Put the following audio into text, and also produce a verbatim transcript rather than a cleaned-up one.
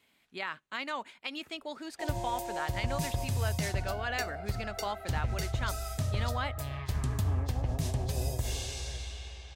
Yeah, I know. And you think, well, who's going to fall for that? I know there's people out there that go, whatever, who's going to fall for that? What a chump. You know what?